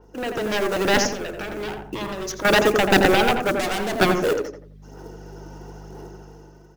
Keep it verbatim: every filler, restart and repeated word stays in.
Nacional de Gràcia La Perla i la discogràfica catalana Propaganda Pamflet.